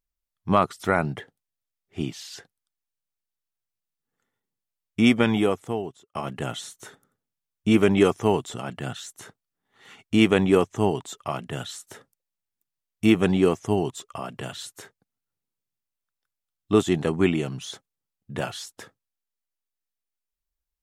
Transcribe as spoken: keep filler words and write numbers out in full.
Markstrand, hiss. Even your thoughts are dust. Even your thoughts are dust. Even your thoughts are dust. Even your thoughts are dust. Lucinda Williams, Dust.